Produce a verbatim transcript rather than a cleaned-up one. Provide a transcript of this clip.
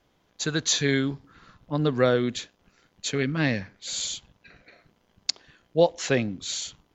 to the two on the road to Emmaus. What things?